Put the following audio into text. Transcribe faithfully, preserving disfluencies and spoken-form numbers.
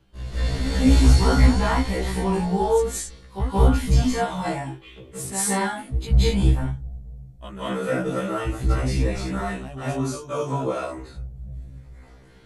He's looking back at falling walls, cold feet are higher. Sam, Geneva. On November ninth, nineteen eighty-nine, I was overwhelmed.